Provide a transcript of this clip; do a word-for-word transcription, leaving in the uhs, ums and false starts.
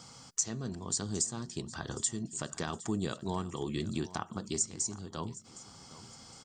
請問我想去沙田排頭村佛教般若安老院要搭乜嘢車先去到？